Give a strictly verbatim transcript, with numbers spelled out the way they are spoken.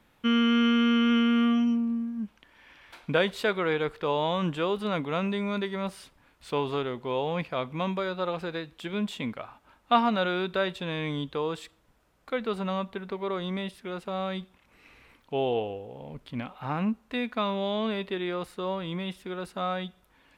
第一チャクラを開くと上手なグランディングができます。想像力をひゃくまんばい働かせて自分自身が母なる大地のエネルギーとしっかりとつながっているところをイメージしてください。大きな安定感を得ている様子をイメージしてください。